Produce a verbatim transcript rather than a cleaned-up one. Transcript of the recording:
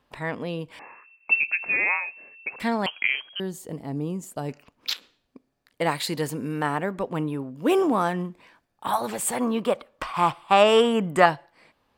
Apparently, kind of like Oscars and Emmys, like, it actually doesn't matter. But when you win one, all of a sudden you get paid.